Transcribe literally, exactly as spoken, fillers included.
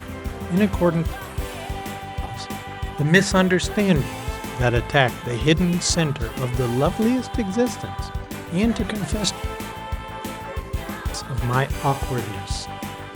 in accordance with the misunderstandings that attack the hidden center of the loveliest existence, and to confess of my awkwardness